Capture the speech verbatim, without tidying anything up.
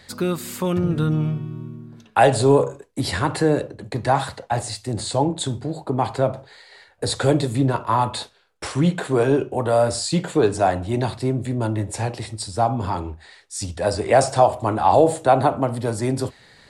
gefunden. Also ich hatte gedacht, als ich den Song zum Buch gemacht habe, es könnte wie eine Art Prequel oder Sequel sein, je nachdem, wie man den zeitlichen Zusammenhang sieht. Also erst taucht man auf, dann hat man wieder Sehnsucht.